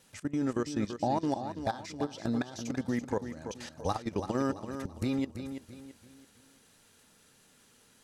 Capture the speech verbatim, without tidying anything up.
Three universities' online bachelor's and master's degree programs allow you to learn on a convenient